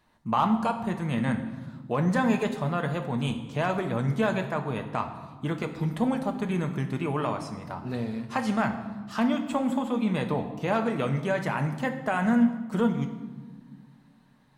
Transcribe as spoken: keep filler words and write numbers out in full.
맘카페 등에는 원장에게 전화를 해보니 계약을 연기하겠다고 했다. 이렇게 분통을 터뜨리는 글들이 올라왔습니다. 네. 하지만 한유총 소속임에도 계약을 연기하지 않겠다는 그런 유...